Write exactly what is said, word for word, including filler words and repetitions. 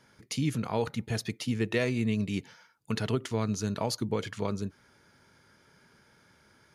Perspektiven, auch die Perspektive derjenigen, die unterdrückt worden sind, ausgebeutet worden sind.